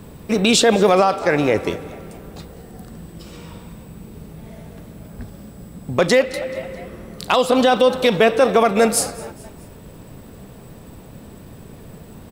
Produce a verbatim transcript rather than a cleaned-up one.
ॿी शइ मूंखे वज़ाहत करणी आहे हिते। बजट आउं सम्झां थो कि बहितर गवर्नेंस